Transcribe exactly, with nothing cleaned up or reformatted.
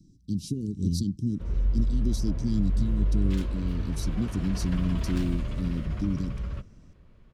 I'm sure mm-hmm. at some point, and obviously playing a character uh, of significance and wanting to uh, do that